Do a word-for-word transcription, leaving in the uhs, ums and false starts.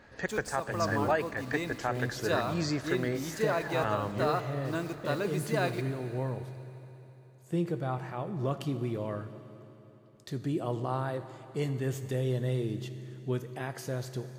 pick the topics I like. I pick the topics that are easy for me. Um, into the real world. Think about how lucky we are to be alive in this day and age with access to